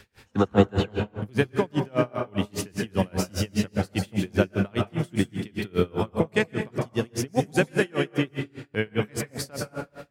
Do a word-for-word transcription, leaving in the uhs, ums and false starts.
C'est votre invitation. Vous êtes candidat aux législatives dans la sixième circonscription des Alpes-Maritimes sous l'étiquette Reconquête, le parti d'Éric Zemmour. Vous avez d'ailleurs été euh, le responsable